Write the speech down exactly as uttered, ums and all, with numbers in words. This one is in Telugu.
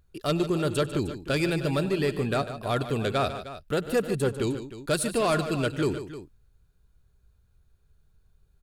అందుకున్న జట్టు తగినంత మంది లేకుండా ఆడుతుండగా ప్రత్యర్థి జట్టు కసితో ఆడుతున్నట్లు